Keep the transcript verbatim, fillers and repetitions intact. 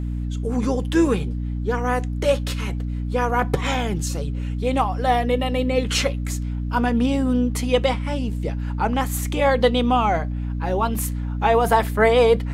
It's all you're doing. You're a dickhead. You're a pansy. You're not learning any new tricks. I'm immune to your behaviour. I'm not scared anymore. I once, I was afraid.